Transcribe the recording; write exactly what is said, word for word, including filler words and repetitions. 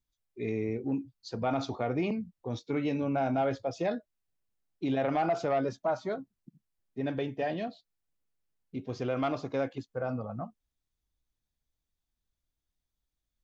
eh, un, se van a su jardín, construyen una nave espacial y la hermana se va al espacio, tienen veinte años y pues el hermano se queda aquí esperándola, ¿no?